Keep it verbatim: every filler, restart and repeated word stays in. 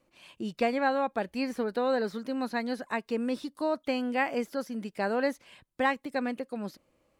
y que ha llevado a partir, sobre todo de los últimos años, a que México tenga estos indicadores prácticamente como